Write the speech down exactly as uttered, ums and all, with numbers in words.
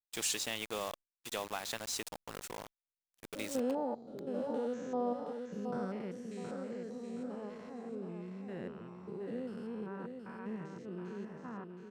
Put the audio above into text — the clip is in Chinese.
就实现一个比较完善的系统，或者说举个例子。